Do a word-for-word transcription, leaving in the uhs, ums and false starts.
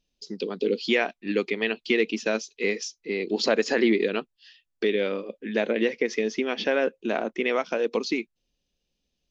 sintomatología lo que menos quiere quizás es eh, usar esa libido, ¿no? Pero la realidad es que si encima ya la, la tiene baja de por sí,